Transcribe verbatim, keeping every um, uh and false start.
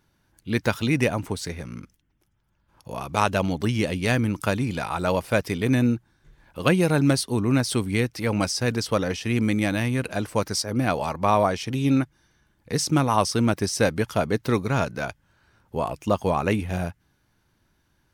لتخليد أنفسهم. وبعد مضي أيام قليلة على وفاة لينين، غير المسؤولون السوفييت يوم السادس والعشرين من يناير ألف وتسعمائة وأربعة وعشرين اسم العاصمة السابقة بتروغراد، وأطلقوا عليها